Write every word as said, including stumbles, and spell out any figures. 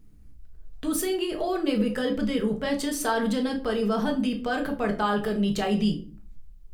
तुसें गी होरनें विकल्प दे रूपै च सार्वजनक परिवहन दी परख पड़ताल करनी चाहिदी।